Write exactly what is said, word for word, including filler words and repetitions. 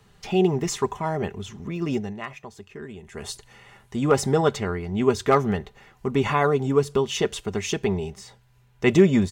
Obtaining this requirement was really in the national security interest. The U S military and U S government would be hiring U S-built ships for their shipping needs. They do use